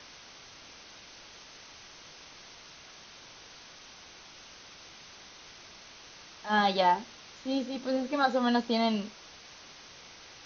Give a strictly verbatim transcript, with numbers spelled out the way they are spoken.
Ah, ya. Sí, sí, pues es que más o menos tienen